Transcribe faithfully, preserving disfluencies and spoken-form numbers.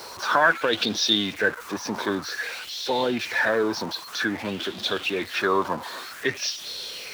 It's heartbreaking to see that this includes five thousand two hundred thirty-eight children. It's